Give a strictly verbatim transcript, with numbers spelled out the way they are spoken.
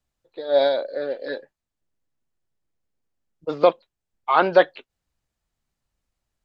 آه، آه، آه، بالظبط. عندك